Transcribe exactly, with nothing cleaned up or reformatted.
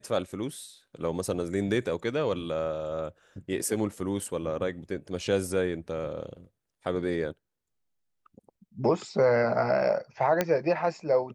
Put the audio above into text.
يدفع الفلوس لو مثلا نازلين ديت او كده، ولا يقسموا الفلوس، ولا رايك بت- تمشيها ازاي انت؟ حابب ايه يعني؟ بص، آه، في حاجة زي دي حاسس لو